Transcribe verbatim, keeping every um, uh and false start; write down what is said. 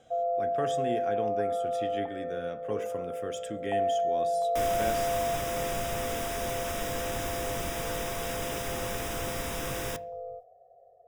Like personally, I don't think strategically the approach from the first two games was the best.